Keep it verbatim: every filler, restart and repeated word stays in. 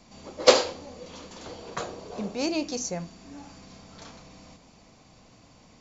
империя кесем